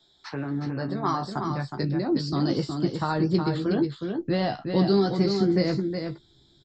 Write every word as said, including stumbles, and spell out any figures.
fırınında değil mi Alsancak'ta biliyor musun? Onu eski tarihi bir fırın ve odun ateşinde yap